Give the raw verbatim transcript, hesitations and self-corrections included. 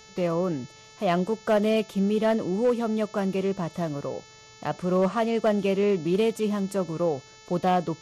되어온 양국 간의 긴밀한 우호 협력 관계를 바탕으로 앞으로 한일 관계를 미래지향적으로 보다 높은